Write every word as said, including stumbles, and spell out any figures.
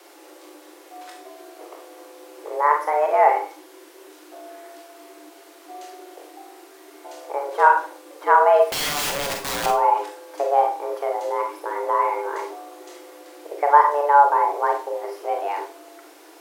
That's how you do it. And tell, tell me the way to get into the next line, iron line. You can let me know by liking this video.